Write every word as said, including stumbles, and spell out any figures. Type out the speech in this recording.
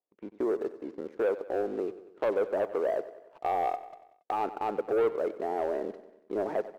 P Tour this season. Trail's only Carlos Alcaraz uh, on on the board right now, and you know has